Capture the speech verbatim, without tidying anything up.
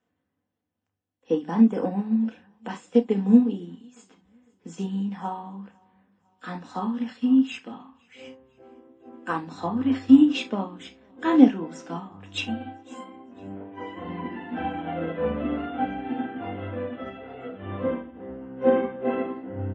پیوند عمر بسته به موییست، زینهار غمخوار خویش باش. غمخوار خویش باش، غم روزگار چیست؟